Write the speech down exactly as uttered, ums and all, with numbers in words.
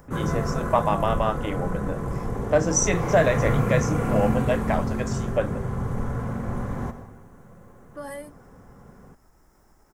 以前是爸爸妈妈给我们的，但是现在来讲，应该是我们来搞这个气氛的。